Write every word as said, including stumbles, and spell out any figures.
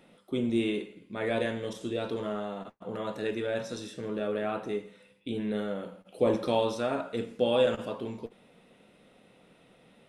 quindi magari hanno studiato una, una materia diversa, si sono laureati in eh, qualcosa e poi hanno fatto un corso